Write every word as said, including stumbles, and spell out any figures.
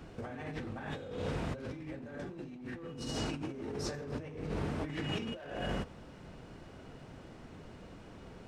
financial matter, that we can definitely should see a set of things. We should keep that